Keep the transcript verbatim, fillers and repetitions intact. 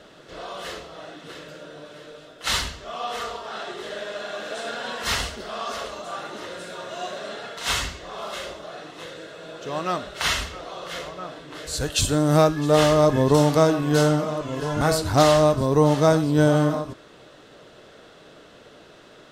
جانم سکر حلب رقیه مذهب رقیه